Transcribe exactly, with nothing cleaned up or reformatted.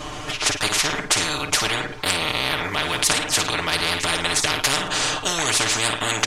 to Pixar, to Twitter, and my website. So go to my day in five minutes dot com or search me out on